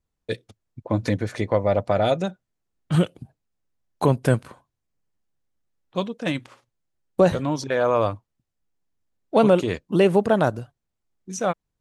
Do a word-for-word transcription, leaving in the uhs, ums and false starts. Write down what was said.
E- Quanto tempo eu fiquei com a vara parada? Quanto tempo? Todo o tempo. Ué, Eu não usei ela lá. ué, Por mas quê? levou pra nada.